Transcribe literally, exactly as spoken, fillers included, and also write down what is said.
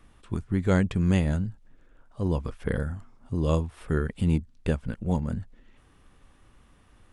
With regard to man, a love affair, a love for any definite woman,